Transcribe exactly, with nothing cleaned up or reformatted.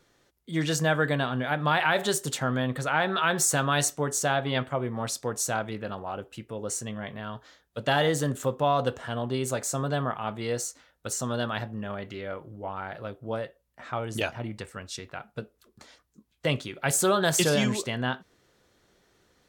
you're just never going to under my, I've just determined, cause I'm, I'm semi sports savvy. I'm probably more sports savvy than a lot of people listening right now, but that is in football, the penalties, like some of them are obvious, but some of them I have no idea why, like what, how does yeah. how do you differentiate that? But thank you. I still don't necessarily you, understand that.